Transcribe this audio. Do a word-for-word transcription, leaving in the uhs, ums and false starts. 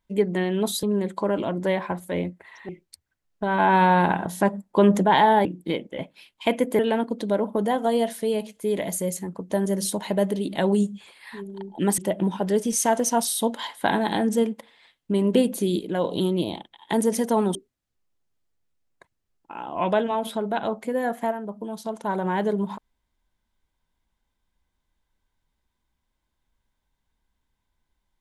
جدا، النص من الكرة الأرضية حرفيا. ف... فكنت بقى حتة اللي أنا كنت بروحه ده غير فيا كتير. أساسا كنت أنزل الصبح بدري قوي. مم. مثلا محاضرتي الساعة تسعة الصبح، فأنا أنزل من بيتي لو يعني أنزل ستة ونص، عقبال ما أوصل بقى وكده فعلا بكون وصلت على ميعاد المحاضرة.